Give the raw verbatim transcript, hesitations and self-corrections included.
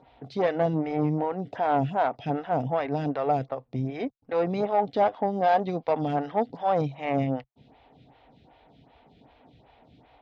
เจียนั้นมีมูลค่า ห้าพันห้าร้อย ล้านดอลลาร์ต่อปีโดยมีโรงจักรโรงงานอยู่ประมาณหกร้อยแห่ง